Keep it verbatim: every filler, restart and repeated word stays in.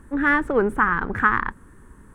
ห้าศูนย์สามค่ะ